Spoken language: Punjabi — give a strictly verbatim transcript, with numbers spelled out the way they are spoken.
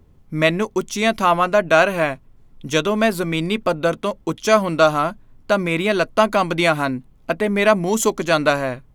ਮੈਨੂੰ ਉੱਚੀਆਂ ਥਾਵਾਂ ਦਾ ਡਰ ਹੈ। ਜਦੋਂ ਮੈਂ ਜ਼ਮੀਨੀ ਪੱਧਰ ਤੋਂ ਉੱਚਾ ਹੁੰਦਾ ਹਾਂ ਤਾਂ ਮੇਰੀਆਂ ਲੱਤਾਂ ਕੰਬਦੀਆਂ ਹਨ ਅਤੇ ਮੇਰਾ ਮੂੰਹ ਸੁੱਕ ਜਾਂਦਾ ਹੈ।